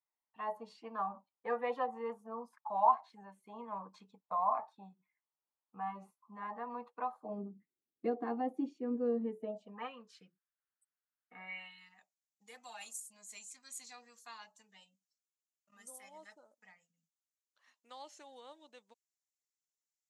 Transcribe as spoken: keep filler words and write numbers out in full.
Pra assistir não. Eu vejo às vezes uns cortes, assim, no TikTok, mas nada muito profundo. Eu estava assistindo recentemente, eh, The Boys, não sei se você já ouviu falar também. Uma série da Nossa! Prime. Nossa, eu amo The Bo